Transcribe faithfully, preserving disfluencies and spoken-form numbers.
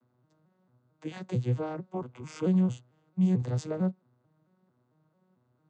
Déjate llevar por tus sueños mientras la naturaleza